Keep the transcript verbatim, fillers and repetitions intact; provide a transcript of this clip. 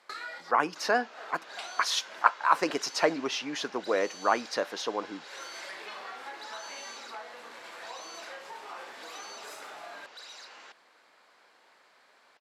writer. I, I, I think it's a tenuous use of the word writer for someone who...